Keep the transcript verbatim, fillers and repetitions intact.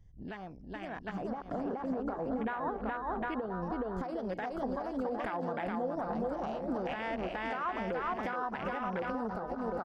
làm làm là hãy đáp ứng cái nhu cầu đó đó chứ đừng chứ đừng thấy là người ta không có cái nhu cầu mà bạn muốn mà muốn hẹn người ta người ta có bằng được cho bạn cái bằng được cái nhu cầu cái nhu cầu